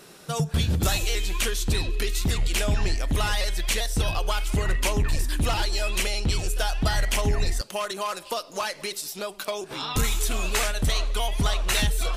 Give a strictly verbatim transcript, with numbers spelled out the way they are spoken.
Like Edge and Christian, bitch, think you know me. I fly as a jet, so I watch for the bogeys. Fly young man getting stopped by the police. I party hard and fuck white bitches, no Kobe. Three, two, one, I take off like NASA.